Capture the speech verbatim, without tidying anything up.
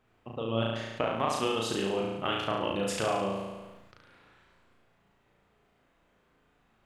dabei. Was würdest du dir holen an Klamotten jetzt gerade?